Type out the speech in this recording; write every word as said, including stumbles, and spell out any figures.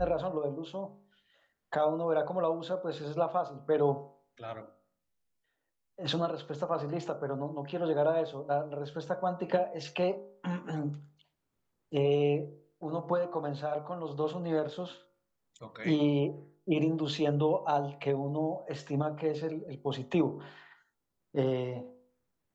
razón, lo del uso, cada uno verá cómo la usa, pues esa es la fácil, pero Claro. es una respuesta facilista, pero no, no quiero llegar a eso. La, la respuesta cuántica es que eh, uno puede comenzar con los dos universos Ok. y ir induciendo al que uno estima que es el, el positivo. Eh,